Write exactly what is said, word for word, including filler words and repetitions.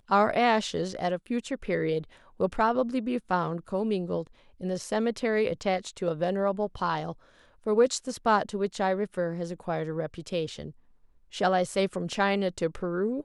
Our ashes at a future period will probably be found commingled in the cemetery attached to a venerable pile, for which the spot to which I refer has acquired a reputation. Shall I say from China to Peru,